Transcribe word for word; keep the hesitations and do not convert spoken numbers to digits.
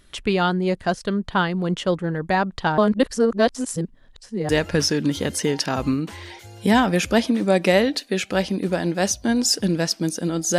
beyond the accustomed time when children are baptized. Sehr persönlich erzählt haben. Ja, wir sprechen über Geld, wir sprechen über Investments, Investments in uns selbst.